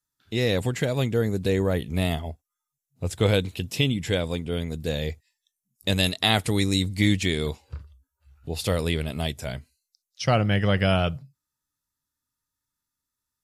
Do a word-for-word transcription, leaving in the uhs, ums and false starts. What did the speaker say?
Yeah, if we're traveling during the day right now, let's go ahead and continue traveling during the day. And then after we leave Guju, we'll start leaving at nighttime. Try to make like a